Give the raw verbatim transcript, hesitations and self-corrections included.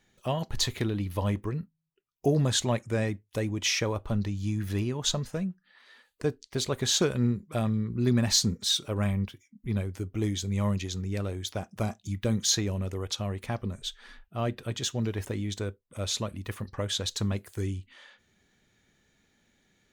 are particularly vibrant, almost like they, they would show up under U V or something. There's like a certain um, luminescence around, you know, the blues and the oranges and the yellows that, that you don't see on other Atari cabinets. I, I just wondered if they used a, a slightly different process to make the